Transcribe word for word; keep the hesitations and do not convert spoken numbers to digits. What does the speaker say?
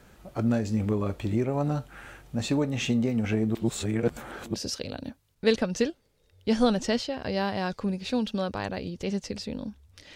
Одна из них была оперирована. На сегодняшний день уже идут udsættelsesreglerne. Velkommen til. Jeg hedder Natasha, og jeg er kommunikationsmedarbejder i Datatilsynet.